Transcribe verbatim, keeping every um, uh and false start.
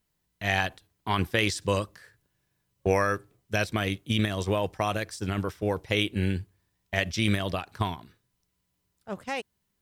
at on Facebook, or that's my email as well, products, the number four, Peyton at gmail dot com. Okay.